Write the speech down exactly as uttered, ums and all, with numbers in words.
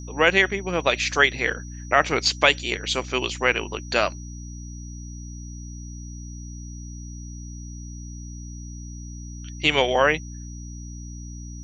red hair people have like straight hair. Naruto had spiky hair, so if it was red, it would look dumb. Himawari?